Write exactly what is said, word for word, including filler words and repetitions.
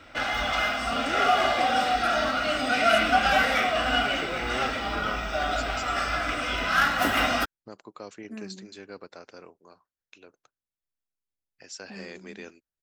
मैं आपको काफी इंटरेस्टिंग हम्म जगह बताता रहूंगा, मतलब ऐसा है मेरे हम्म अंदर